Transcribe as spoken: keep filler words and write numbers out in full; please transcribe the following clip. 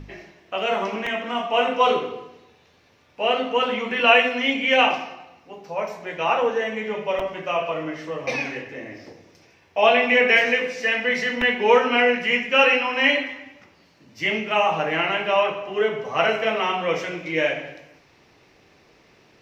अगर हमने अपना पल पल पल पल यूटिलाइज नहीं किया, वो थॉट्स बेकार हो जाएंगे जो परम पिता परमेश्वर हमें देते हैं। ऑल इंडिया डेडलिफ्ट चैंपियनशिप में गोल्ड मेडल जीतकर इन्होंने जिम का, हरियाणा का और पूरे भारत का नाम रोशन किया है।